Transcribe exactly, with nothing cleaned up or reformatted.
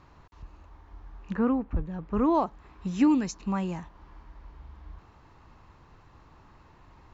группа добро юность моя